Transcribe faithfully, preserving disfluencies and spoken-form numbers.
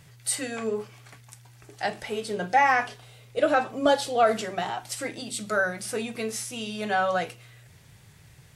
to a page in the back, it'll have much larger maps for each bird, so you can see, you know, like